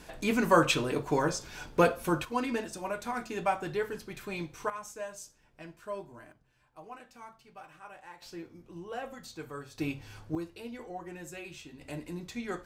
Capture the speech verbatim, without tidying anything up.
even virtually, of course. But for twenty minutes, I want to talk to you about the difference between process and program. I want to talk to you about how to actually leverage diversity within your organization and, and into your